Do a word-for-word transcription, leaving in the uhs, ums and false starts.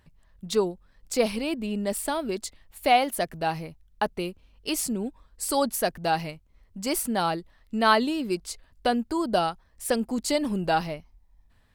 ਜੋ ਚਿਹਰੇ ਦੀ ਨਸਾਂ ਵਿੱਚ ਫੈਲ ਸਕਦਾ ਹੈ ਅਤੇ ਇਸ ਨੂੰ ਸੋਜ ਸਕਦਾ ਹੈ, ਜਿਸ ਨਾਲ ਨਾਲੀ ਵਿੱਚ ਤੰਤੂ ਦਾ ਸੰਕੁਚਨ ਹੁੰਦਾ ਹੈ।